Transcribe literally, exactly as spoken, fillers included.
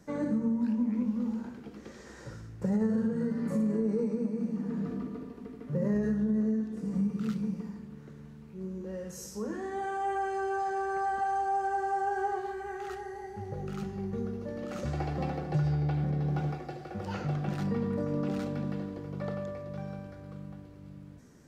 Per ti, per ti, después.